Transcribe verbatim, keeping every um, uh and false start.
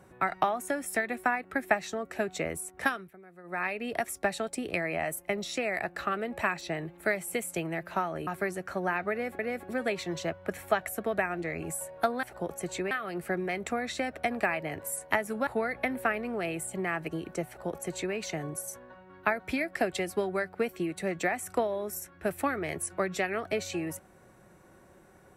are also certified professional coaches, come from a variety of specialty areas, and share a common passion for assisting their colleagues. Offers a collaborative relationship with flexible boundaries, a difficult situation, allowing for mentorship and guidance, as well as support and finding ways to navigate difficult situations. Our peer coaches will work with you to address goals, performance, or general issues